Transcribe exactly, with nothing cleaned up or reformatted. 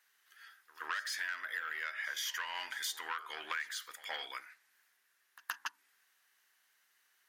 The Wrexham area has strong historical links with Poland.